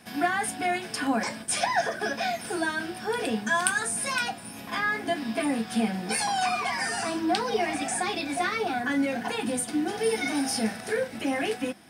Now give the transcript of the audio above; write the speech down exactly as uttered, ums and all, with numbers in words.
Raspberry tart. Plum pudding. All set. And the Berrykins. I know you're as excited as I am. On their biggest movie adventure through Berry Big.